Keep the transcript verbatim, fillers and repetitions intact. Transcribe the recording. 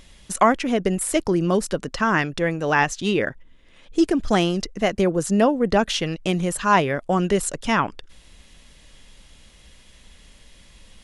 Miz Archer had been sickly most of the time during the last year. He complained that there was no reduction in his hire on this account.